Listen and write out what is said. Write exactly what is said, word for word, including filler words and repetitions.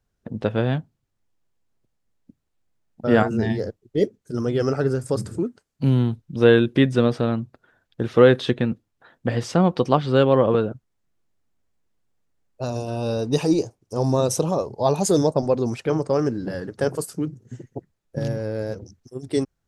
انت فاهم آه يعني. زي البيت لما يجي يعملوا حاجه زي فاست فود. امم زي البيتزا مثلا، الفرايد تشيكن، بحسها ما بتطلعش زي بره ابدا. آه دي حقيقه، هم صراحه وعلى حسب المطعم برضه. المشكله المطاعم اللي بتعمل فاست فود مم. آه ممكن